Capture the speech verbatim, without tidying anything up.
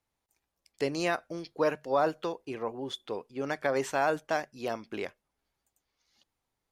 Tenía un cuerpo alto y robusto y una cabeza alta y amplia.